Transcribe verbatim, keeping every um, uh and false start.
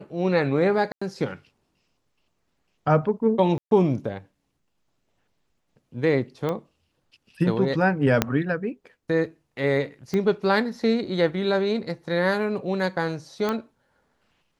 una nueva canción. ¿A poco? Conjunta. De hecho, Simple a... Plan y Avril Lavigne. Te, eh, Simple Plan, sí, y Avril Lavigne estrenaron una canción